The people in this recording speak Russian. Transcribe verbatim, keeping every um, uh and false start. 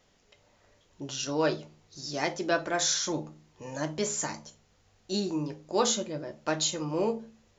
джой я тебя прошу написать инне кошелевой почему